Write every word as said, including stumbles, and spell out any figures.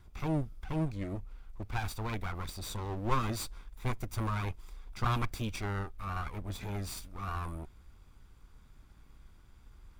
Peng, Pengyu, who passed away, God rest his soul, was connected to my drama teacher. Uh, it was his um,